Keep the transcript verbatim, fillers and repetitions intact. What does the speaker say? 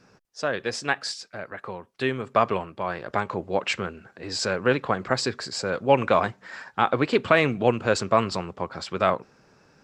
So this next uh, record, Doom of Babylon by a band called Watchmen, is uh, really quite impressive because it's uh, one guy. Uh, we keep playing one-person bands on the podcast without